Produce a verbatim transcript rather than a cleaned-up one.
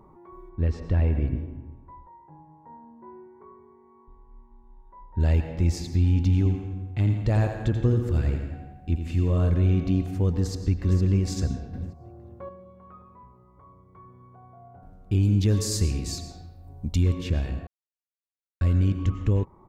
Let's dive in. Like this video and tap triple five if you are ready for this big revelation. Angel says, "Dear child, I need to talk